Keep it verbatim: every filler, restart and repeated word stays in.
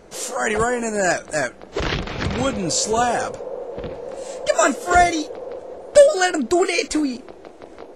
Freddy right into that, that wooden slab. Come on, Freddy! Don't let him do that to you!